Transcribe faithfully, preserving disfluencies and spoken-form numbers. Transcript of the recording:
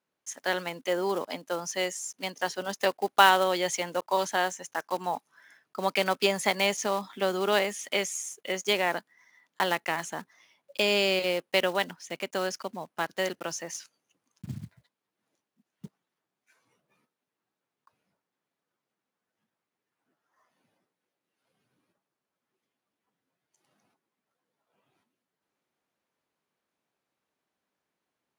Es realmente duro. Entonces, mientras uno esté ocupado y haciendo cosas, está como como que no piensa en eso. Lo duro es es es llegar a la casa. Eh, pero bueno, sé que todo es como parte del proceso.